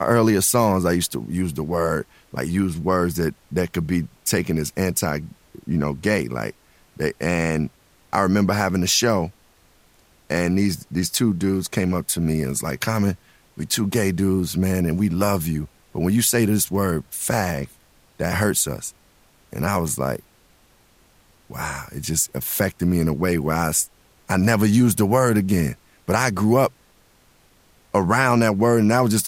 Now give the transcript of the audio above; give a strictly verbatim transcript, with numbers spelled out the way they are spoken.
earlier songs, I used to use the word, like use words that, that could be taken as anti, you know, gay. Like, they, and I remember having a show, and these these two dudes came up to me and was like, Common, we two gay dudes, man, and we love you. But when you say this word fag, that hurts us. And I was like, wow, it just affected me in a way where I, I never used the word again. But I grew up around that word, and that was just